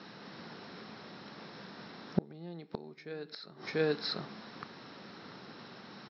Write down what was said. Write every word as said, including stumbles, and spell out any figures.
у меня не получается получается